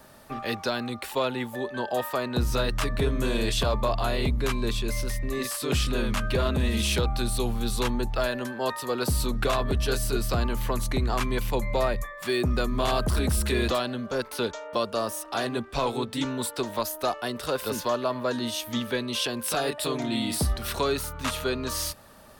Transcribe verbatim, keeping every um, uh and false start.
Ey, deine Quali wurde nur auf eine Seite gemischt, aber eigentlich ist es nicht so schlimm, gar nicht. Ich hatte sowieso mit einem Ort, weil es so garbage ist. Eine Front ging an mir vorbei, wegen der Matrix-Kid. Deinem Battle war das eine Parodie, musste was da eintreffen. Das war langweilig, wie wenn ich eine Zeitung lies. Du freust dich, wenn es